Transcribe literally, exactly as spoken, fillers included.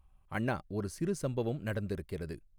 அண்ணா ஒரு சிறு சம்பவம் நடந்திருக்கிறது.